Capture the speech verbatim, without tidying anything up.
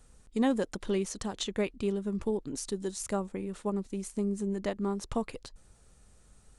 You know that the police attach a great deal of importance to the discovery of one of these things in the dead man's pocket.